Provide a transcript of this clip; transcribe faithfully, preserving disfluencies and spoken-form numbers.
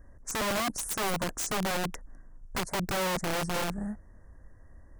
so I once saw that she would, but her days was over.